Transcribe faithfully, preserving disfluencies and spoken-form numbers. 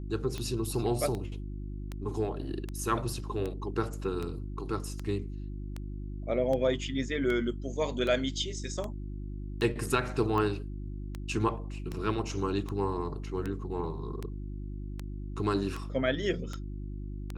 Il n'y a pas de souci, nous sommes Pas- ensemble. Donc, on- y- c'est impossible qu'on qu'on perde, cette, euh, qu'on perde cette game. Alors, on va utiliser le, le pouvoir de l'amitié, c'est ça? Exactement. Et Tu m'as, tu- vraiment, tu m'as lu comme un, tu m'as lu comme un, comme un livre. Comme un livre.